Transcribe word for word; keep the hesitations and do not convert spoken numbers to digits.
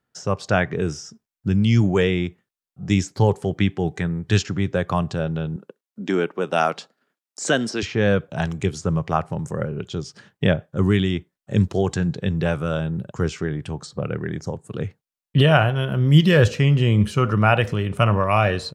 Substack is the new way these thoughtful people can distribute their content and do it without censorship, and gives them a platform for it, which is, yeah, a really important endeavor. And Chris really talks about it really thoughtfully. Yeah, and, and media is changing so dramatically in front of our eyes.